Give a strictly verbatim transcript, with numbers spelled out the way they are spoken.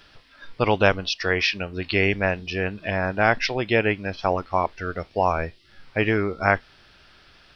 little demonstration of the game engine and actually getting this helicopter to fly. I do act